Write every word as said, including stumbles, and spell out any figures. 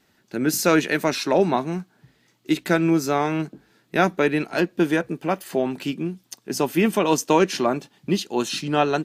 Da müsst ihr euch einfach schlau machen. Ich kann nur sagen, ja, bei den altbewährten Plattformen kicken, ist auf jeden Fall aus Deutschland, nicht aus China, Land